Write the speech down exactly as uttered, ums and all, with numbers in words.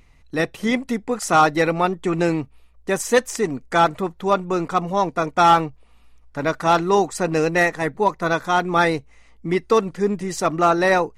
และทีมที่ปรึกษาเยอรมันจุหนึ่งจะเสร็จสิ้นการทบทวนเบิ่งคำห้องต่างๆธนาคารโลกเสนอแนะให้พวกธนาคารใหม่มีต้นทุนที่สำราญแล้ว